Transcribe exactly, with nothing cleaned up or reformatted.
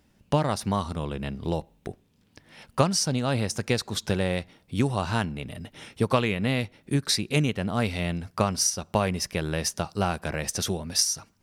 Paras mahdollinen loppu. Kanssani aiheesta keskustelee Juha Hänninen, joka lienee yksi eniten aiheen kanssa painiskelleista lääkäreistä Suomessa.